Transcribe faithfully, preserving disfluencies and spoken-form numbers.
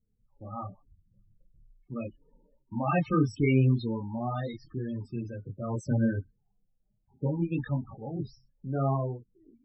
Wow. Like, my first games or my experiences at the Bell Center don't even come close. No.